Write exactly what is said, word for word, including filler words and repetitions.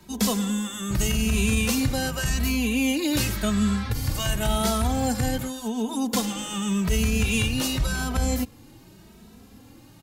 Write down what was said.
रूपं दैववरीतं वराहरूपं दैववरी